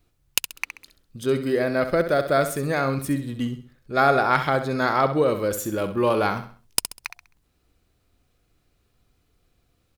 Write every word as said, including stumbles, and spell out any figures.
Dzogoe ene ƒe tata si nye aŋutiɖiɖi la le axadzi na abo eve si le blɔ la.